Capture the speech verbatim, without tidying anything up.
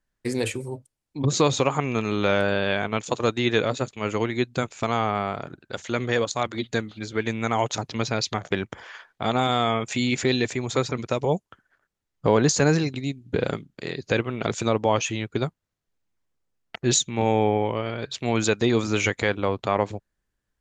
عايزني اشوفه. بص، هو الصراحة إن ال- أنا الفترة دي للأسف مشغول جدا، فأنا الأفلام هيبقى صعب جدا بالنسبة لي إن أنا أقعد ساعتين مثلا أسمع فيلم. أنا في فيلم في مسلسل متابعه، هو لسه نازل جديد ب- تقريبا ألفين وأربعة وعشرين وكده. اسمه اسمه ذا داي أوف ذا جاكال، لو تعرفه.